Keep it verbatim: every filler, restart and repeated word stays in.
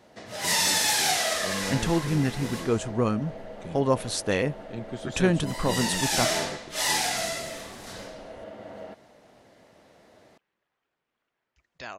and told him that he would go to Rome, hold office there, return to the province with the... Doubt.